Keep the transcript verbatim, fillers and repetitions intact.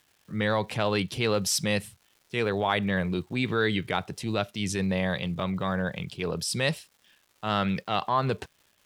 Merrill Kelly, Caleb Smith, Taylor Widener, and Luke Weaver. You've got the two lefties in there in Bumgarner and Caleb Smith. Um, uh, on the